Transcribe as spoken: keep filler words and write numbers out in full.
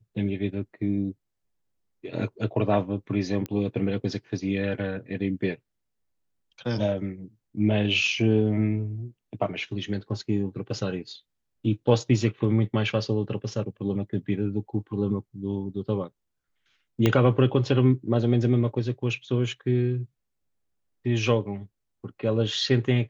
da minha vida que a- acordava, por exemplo, a primeira coisa que fazia era, era ir beber. Credo. Um, mas, um, epá, mas felizmente consegui ultrapassar isso. E posso dizer que foi muito mais fácil ultrapassar o problema com a bebida do que o problema do, do tabaco. E acaba por acontecer mais ou menos a mesma coisa com as pessoas que, que jogam, porque elas sentem